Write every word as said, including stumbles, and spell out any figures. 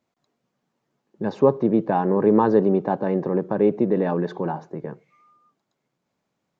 La sua attività non rimase limitata entro le pareti delle aule scolastiche.